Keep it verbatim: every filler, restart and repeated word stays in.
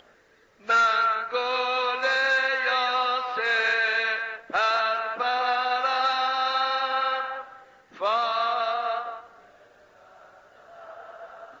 من گل یاسر پرورم